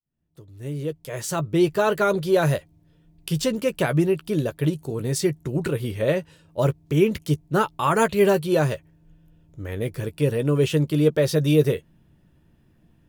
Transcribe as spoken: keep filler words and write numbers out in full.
तुमने ये कैसा बेकार काम किया है? किचन के कैबिनेट की लकड़ी कोने से टूट रही है और पेंट कितना आड़ा टेढ़ा किया है। मैंने घर के रेनोवेशन के लिए पैसे दिए थे।